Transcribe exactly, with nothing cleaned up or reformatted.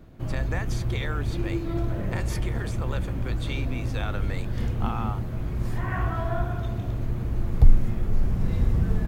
Ted, that scares me. That scares the living bejeebies out of me. Uh,